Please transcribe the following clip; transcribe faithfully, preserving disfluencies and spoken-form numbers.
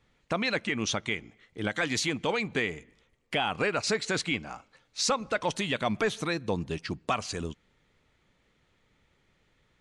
También aquí en Usaquén, en la calle ciento veinte, carrera sexta esquina, Santa Costilla Campestre, donde chupárselo.